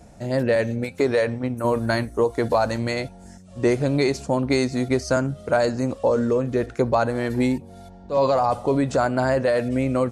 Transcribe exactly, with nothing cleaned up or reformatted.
हैं रेडमी के Redmi note nine pro के बारे में, देखेंगे इस फ़ोन के स्पेसिफिकेशन, प्राइसिंग और लॉन्च डेट के बारे में भी। तो अगर आपको भी जानना है रेडमी नोट